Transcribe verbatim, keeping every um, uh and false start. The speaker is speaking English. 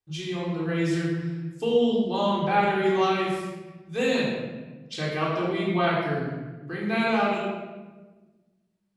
technology on the razor, full long battery life. Then check out the Weed Whacker. Bring that out